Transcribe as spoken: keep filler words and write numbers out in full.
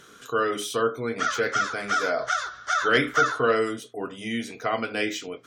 crows circling and checking things out. Great for crows or to use in combination with